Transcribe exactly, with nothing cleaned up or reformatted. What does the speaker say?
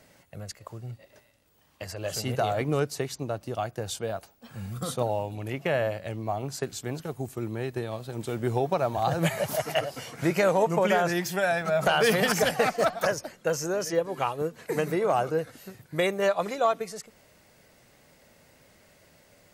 at man skal kunne den? Altså lad os sige, der er ikke noget i teksten, der direkte er svært. Mm-hmm. Så må ikke, at mange selv svensker kunne følge med i det også eventuelt. Vi håber der meget. Vi kan jo håbe nu på, at der, det ikke svært, i hvert fald. Der er svensker, der, der sidder og ser programmet. Man ved jo aldrig. Men øh, om et lille øjeblik, så skal